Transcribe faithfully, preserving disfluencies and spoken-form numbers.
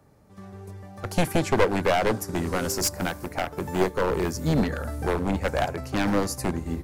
A key feature that we've added to the Renesas connected cockpit vehicle is eMirror, where we have added cameras to the